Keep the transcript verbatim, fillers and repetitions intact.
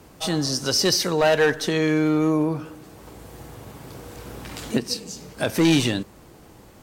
Colossians is the sister letter to it's Ephesians.